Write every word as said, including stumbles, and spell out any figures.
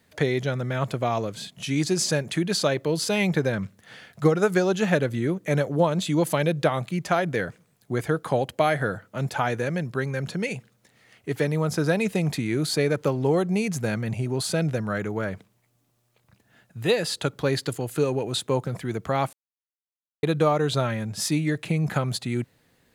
Page on the Mount of Olives, Jesus sent two disciples, saying to them, "Go to the village ahead of you, and at once you will find a donkey tied there, with her colt by her. Untie them and bring them to me. If anyone says anything to you, say that the Lord needs them, and he will send them right away." This took place to fulfill what was spoken through the prophet. "A daughter Zion, see, your king comes to you,